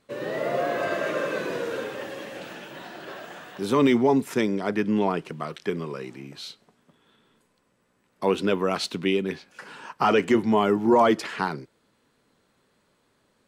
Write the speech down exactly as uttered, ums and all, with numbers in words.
There's only one thing I didn't like about Dinner Ladies. I was never asked to be in it. I had to give my right hand.